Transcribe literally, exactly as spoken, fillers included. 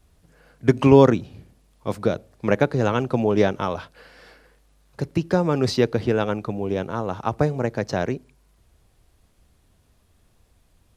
the glory of God. Mereka kehilangan kemuliaan Allah. Ketika manusia kehilangan kemuliaan Allah, apa yang mereka cari?